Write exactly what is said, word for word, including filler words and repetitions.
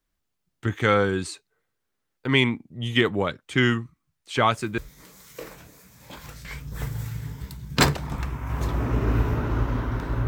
Because, I mean, you get what, two shots at this?